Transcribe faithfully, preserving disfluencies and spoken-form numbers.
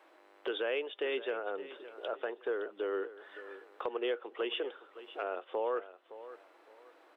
design stage, and I think they're they're coming near completion uh, for